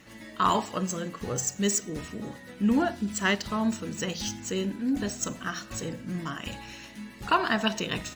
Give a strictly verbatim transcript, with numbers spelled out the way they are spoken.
auf unseren Kurs Miss U F O. Nur im Zeitraum vom sechzehnten bis zum achtzehnten Mai. Komm einfach direkt